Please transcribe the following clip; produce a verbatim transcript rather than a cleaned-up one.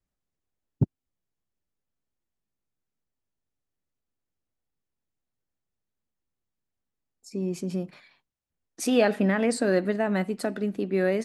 Sí, sí, sí. Sí, al final eso, es verdad, me has dicho al principio